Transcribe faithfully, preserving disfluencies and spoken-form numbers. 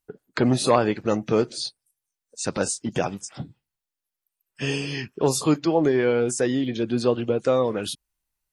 comme une soirée avec plein de potes, ça passe hyper vite. On se retourne et euh, ça y est, il est déjà deux heures du matin, on a le